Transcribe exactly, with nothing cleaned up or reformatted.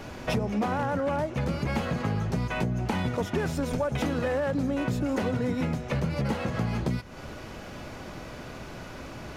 your mind right, 'cause this is what you led me to believe.